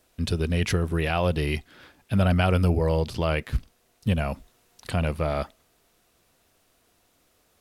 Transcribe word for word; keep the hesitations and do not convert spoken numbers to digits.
into the nature of reality. And then I'm out in the world, like, you know, kind of, uh,